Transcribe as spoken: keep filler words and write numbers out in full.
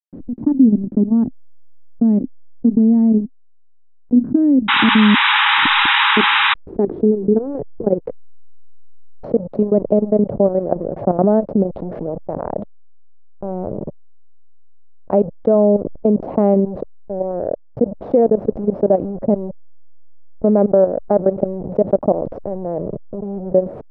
it's heavy and it's a lot, but the way I encourage um, section is not like to do an inventory of your trauma to make you feel sad. Um, I don't intend or to share this with you so that you can remember everything difficult and then leave this